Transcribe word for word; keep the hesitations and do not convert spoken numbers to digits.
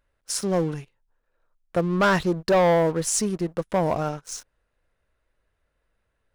Slowly, the mighty door receded before us.